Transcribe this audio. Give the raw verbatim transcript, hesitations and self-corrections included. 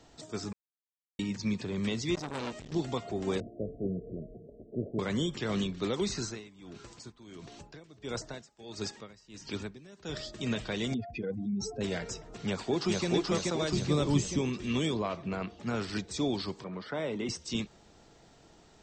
з Дмітрием Медведевым двухбаковыя стасункі. Крыху раней кіраўнік Беларусі заявіў, цытую, «Трэба перастаць ползаць па расійскіх кабінетах і на каленях перад імі стаяць. Не хочуць яны працаваць з Беларусю, ну і ладна, наш жыццё ўжо прымушае лезці